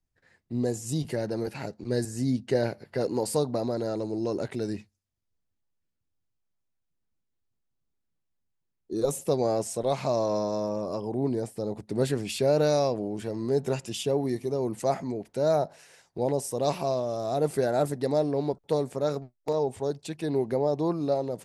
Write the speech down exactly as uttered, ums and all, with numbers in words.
مزيكا ده مدحت، مزيكا كانت ناقصاك بأمانة، يعلم الله الأكلة دي. يا اسطى ما الصراحة أغروني يا اسطى، أنا كنت ماشي في الشارع وشميت ريحة الشوي كده والفحم وبتاع. وأنا الصراحة عارف يعني، عارف الجماعة اللي هم بتوع الفراخ بقى وفرايد تشيكن والجماعة دول، لا أنا